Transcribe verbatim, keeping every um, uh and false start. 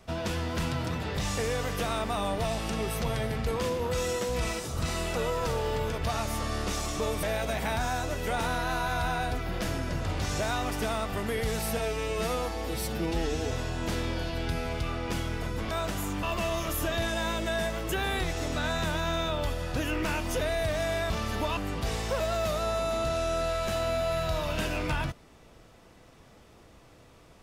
Every time I walk through a swinging door, oh, the possum, both have they had a drive. Now it's time for me to settle up the score. Although I said I'd never take them out, this is my chance to walk. Oh,